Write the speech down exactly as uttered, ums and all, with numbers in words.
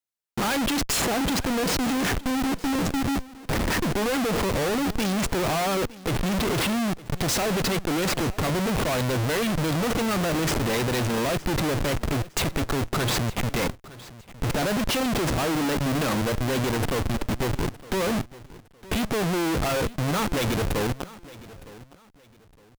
I'm just, I'm just a messenger. I'm just a messenger. Remember, for all of these, there are, if you, if you decide to take the risk, you'll probably find that very, there's nothing on that list today that is likely to affect a typical person today. If that ever changes, I will let you know that regular folk will be different. But people who are not regular folk